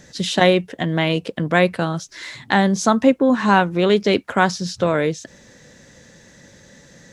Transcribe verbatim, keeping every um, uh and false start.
to shape and make and break us. And some people have really deep crisis stories.